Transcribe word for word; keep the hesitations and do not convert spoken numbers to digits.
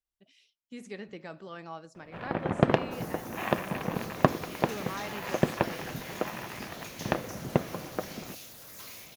he's gonna think I'm blowing all of his money recklessly, and who am I to just like